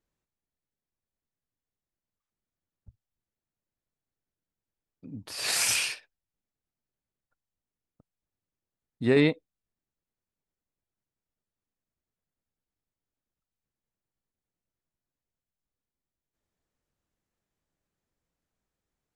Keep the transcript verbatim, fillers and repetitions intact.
E aí,